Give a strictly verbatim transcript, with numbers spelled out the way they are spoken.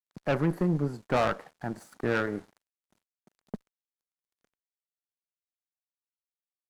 Everything was dark and scary.